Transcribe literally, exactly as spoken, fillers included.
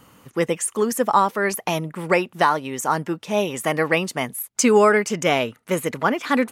with exclusive offers and great values on bouquets and arrangements. To order today, visit one eight hundred